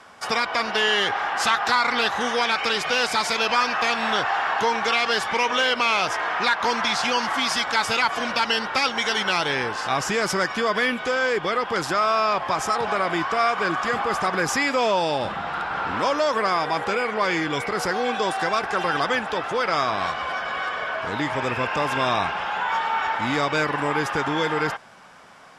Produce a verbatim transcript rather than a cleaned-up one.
Tratan de sacarle jugo a la tristeza, se levantan con graves problemas. La condición física será fundamental, Miguel Linares. Así es, efectivamente. Y bueno, pues ya pasaron de la mitad del tiempo establecido. No logra mantenerlo ahí los tres segundos que marca el reglamento. Fuera el hijo del fantasma. Y a verlo en este duelo, en este...